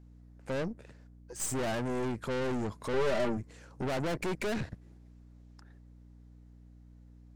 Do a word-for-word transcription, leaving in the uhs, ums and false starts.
فاهم؟ بس يعني قوية قوية قوي. وبعدها كيكة.